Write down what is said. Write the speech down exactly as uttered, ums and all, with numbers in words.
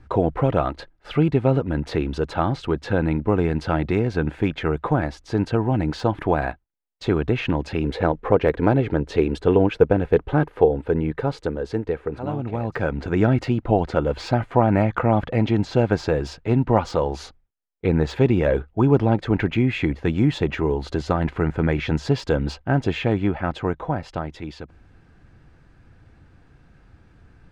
Core product. Three development teams are tasked with turning brilliant ideas and feature requests into running software. Two additional teams help project management teams to launch the benefit platform for new customers in different Hello markets. And welcome to the I T portal of Safran Aircraft Engine Services in Brussels. In this video, we would like to introduce you to the usage rules designed for information systems and to show you how to request I T support.